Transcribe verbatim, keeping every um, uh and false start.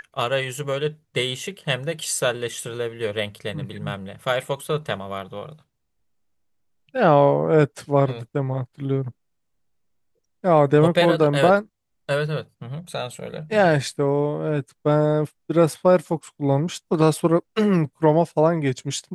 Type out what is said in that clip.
Arayüzü böyle değişik hem de kişiselleştirilebiliyor Hı renklerini hı. bilmem ne. Firefox'ta da tema vardı orada. Ya o, evet vardı Evet. deme hatırlıyorum. Ya demek Opera'da oradan evet. ben Evet evet. Hı hı. Sen söyle. ya işte o evet ben biraz Firefox kullanmıştım. Daha sonra Chrome'a falan geçmiştim.